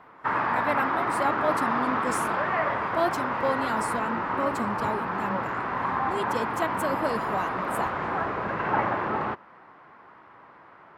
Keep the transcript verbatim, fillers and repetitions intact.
台北人拢需要补充软骨素，补充玻尿酸，补充胶原蛋白，每一个接做伙还债。